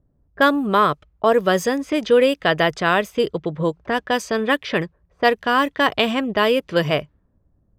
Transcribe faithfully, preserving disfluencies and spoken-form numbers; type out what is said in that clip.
कम माप और वज़न से जुड़े कदाचार से उपभोक्ता का संरक्षण सरकार का अहम दायित्व है।